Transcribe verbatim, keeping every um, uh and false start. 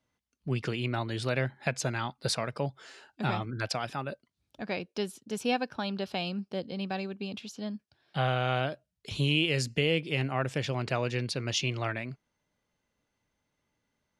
weekly email newsletter had sent out this article. Okay. Um, and that's how I found it. Okay. Does does he have a claim to fame that anybody would be interested in? Uh, he is big in artificial intelligence and machine learning.